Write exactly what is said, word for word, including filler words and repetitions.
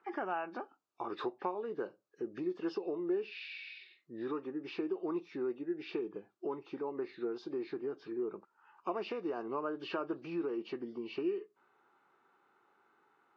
Ne kadardı? Abi çok pahalıydı. Bir litresi on beş euro gibi bir şeydi. on iki euro gibi bir şeydi. on iki ile on beş euro arası değişiyor diye hatırlıyorum. Ama şeydi yani normalde dışarıda bir euroya içebildiğin şeyi